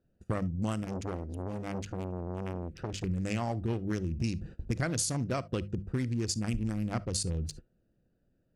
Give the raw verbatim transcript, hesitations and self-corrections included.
from one on drugs, one on training, one on nutrition, and they all go really deep. They kind of summed up like the previous ninety-nine episodes